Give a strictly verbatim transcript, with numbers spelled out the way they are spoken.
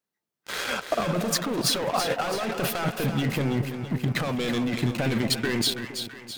Oh, but that's cool. So I, I like the fact that you can you can come in and you can kind of experience